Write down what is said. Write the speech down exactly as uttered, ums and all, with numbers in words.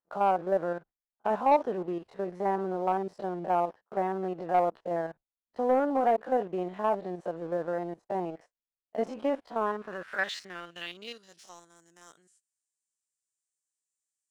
Cod River, I halted a week to examine the limestone belt grandly developed there, to learn what I could of the inhabitants of the river and its banks, and to give time for the fresh snow that I knew had fallen on the mountains.